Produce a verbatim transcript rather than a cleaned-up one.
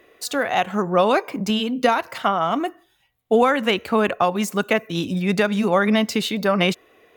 at heroic deed dot com, or they could always look at the U W organ and tissue donation